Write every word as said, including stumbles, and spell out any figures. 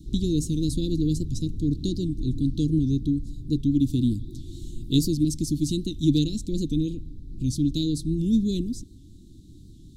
cepillo de cerdas suaves lo vas a pasar por todo el contorno de tu, de tu grifería. Eso es más que suficiente y verás que vas a tener resultados muy buenos